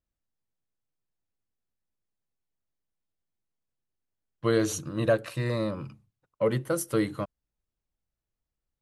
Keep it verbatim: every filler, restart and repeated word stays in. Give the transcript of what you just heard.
Pues mira que ahorita estoy con